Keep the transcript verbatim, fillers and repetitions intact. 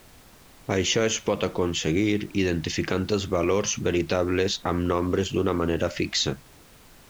Això es pot aconseguir identificant els valors veritables amb nombres d'una manera fixa.